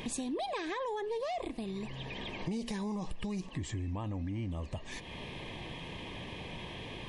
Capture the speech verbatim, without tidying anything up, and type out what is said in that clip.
Se minä haluan jo järvelle. Mikä unohtui? Kysyi Manu Miinalta.